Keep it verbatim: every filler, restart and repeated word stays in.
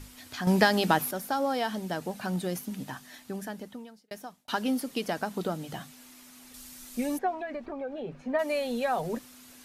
당당히 맞서 싸워야 한다고 강조했습니다. 용산 대통령실에서 곽인숙 기자가 보도합니다. 윤석열 대통령이 지난해에 이어